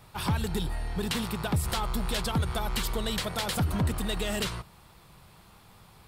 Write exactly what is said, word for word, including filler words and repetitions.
हाल दिल मेरे दिल की दास्तां तू क्या जानता, तुझको नहीं पता जख्म कितने गहरे।